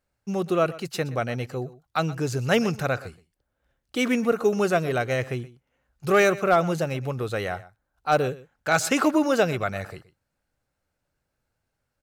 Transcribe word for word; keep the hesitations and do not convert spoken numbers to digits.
मडुलार kitchen बानायनायखौ आं गोजोन्नाय मोनथाराखै। केबिनफोरखौ मोजाङै लागायाखै, ड्रयारफोरा मोजाङै बन्द जाया, आरो गासैखौबो मोजाङै बानायाखै।